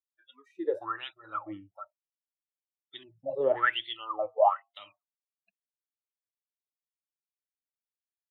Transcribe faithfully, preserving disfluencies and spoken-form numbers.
per uscire se non è quella quinta. Quindi sono arrivati fino alla quarta.